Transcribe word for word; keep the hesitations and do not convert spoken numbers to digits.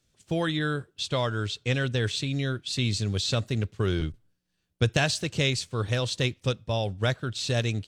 four-year starters enter their senior season with something to prove, but that's the case for Hail State football record-setting